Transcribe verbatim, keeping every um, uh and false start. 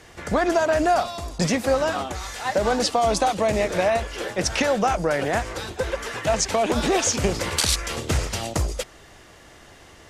Where did that end up? Did you feel that? They went as far as that Brainiac there. It's killed that Brainiac. That's quite impressive.